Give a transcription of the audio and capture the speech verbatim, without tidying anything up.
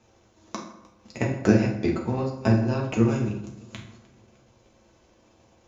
I'm glad because I love driving.